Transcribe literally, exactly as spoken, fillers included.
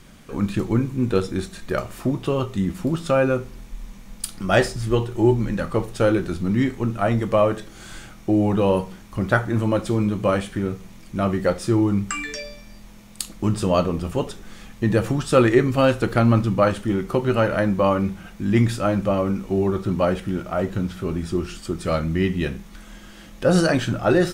Und hier unten, das ist der Footer, die Fußzeile. Meistens wird oben in der Kopfzeile das Menü unten eingebaut oder Kontaktinformationen zum Beispiel, Navigation und so weiter und so fort. In der Fußzeile ebenfalls, da kann man zum Beispiel Copyright einbauen, Links einbauen oder zum Beispiel Icons für die so sozialen Medien. Das ist eigentlich schon alles.